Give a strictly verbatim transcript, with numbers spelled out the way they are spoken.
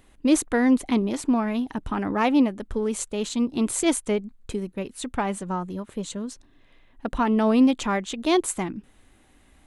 Miss Burns and Miss Morey, upon arriving at the police station, insisted, to the great surprise of all the officials, upon knowing the charge against them.